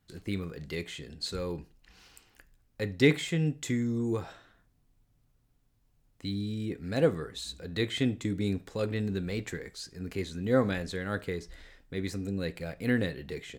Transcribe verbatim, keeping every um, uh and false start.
the theme of addiction. So addiction to the metaverse, addiction to being plugged into the matrix. In the case of the neuromancer, in our case, maybe something like uh, internet addiction.